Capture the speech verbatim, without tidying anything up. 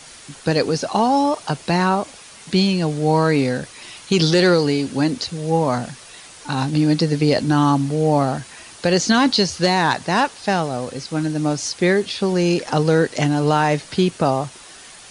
but it was all about being a warrior. He literally went to war. Um, he went to the Vietnam War. But it's not just that. That fellow is one of the most spiritually alert and alive people